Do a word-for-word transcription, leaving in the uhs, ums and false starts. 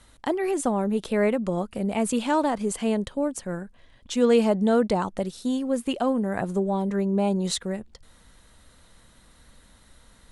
Under his arm he carried a book, and as he held out his hand towards her, Julia had no doubt that he was the owner of the wandering manuscript.